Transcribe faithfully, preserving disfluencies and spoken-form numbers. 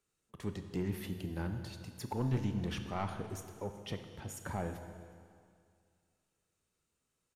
und wurde Delphi genannt. Die zugrunde liegende Sprache ist Object Pascal.